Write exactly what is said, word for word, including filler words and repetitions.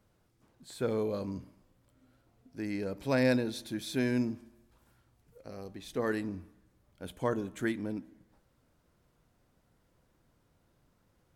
So um, the uh, plan is to soon uh, be starting as part of the treatment